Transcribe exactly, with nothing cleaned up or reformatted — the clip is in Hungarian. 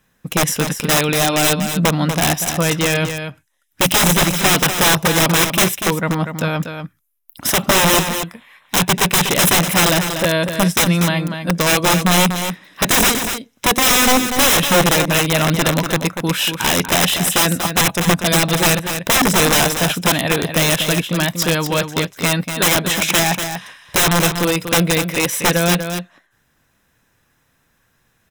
készült a Király Júliával, bemondta ezt, hogy mi kezdődik feladata, hogy a már kész programot szakmailag átítjuk, és ezen kellett küzdeni, meg, meg dolgozni. Hát ez egy, tehát olyan teljesen direktben egy ilyen antidemokratikus állítás, hiszen a pártoknak legalább azért pont az előválasztás után erőteljes legitimációja volt egyébként, legalábbis a saját támogatóik, tagjaik részéről.